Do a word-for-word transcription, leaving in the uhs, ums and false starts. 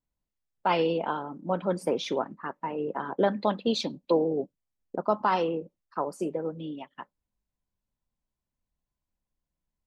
ไปเอ่อมณฑลเสฉวนค่ะไปเอ่อเริ่มต้นที่เฉิงตูแล้วก็ไปเขาสีดารุณีอะค่ะ